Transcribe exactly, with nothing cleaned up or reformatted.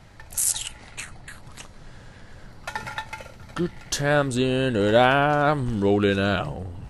Good times in it, I'm rolling out.